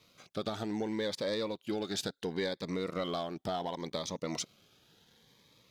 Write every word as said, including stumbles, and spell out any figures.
Tätähän mun mielestä ei ollut julkistettu vielä, että Myrrellä on päävalmentajasopimus